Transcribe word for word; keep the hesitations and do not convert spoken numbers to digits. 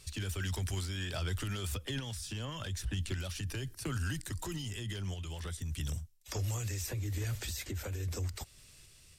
qu'il a fallu composer avec le neuf et l'ancien, explique l'architecte Luc Cogny également devant Jacqueline Pinon. Pour moi, les singulières puisqu'il fallait d'autres.